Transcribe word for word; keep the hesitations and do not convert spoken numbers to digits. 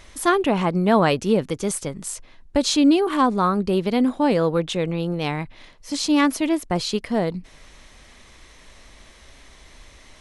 Sandra had no idea of the distance, but she knew how long David and Hoyle were journeying there, so she answered as best she could.